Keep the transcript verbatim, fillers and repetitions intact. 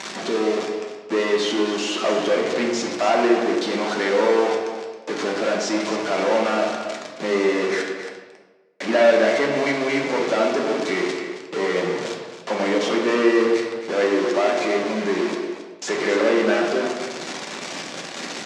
de, de sus autores principales, de quien lo creó, que fue Francisco Escalona. Eh, y la verdad que es muy, muy importante porque eh, como yo soy de, de Valledupar, que es donde se creó el vallenato,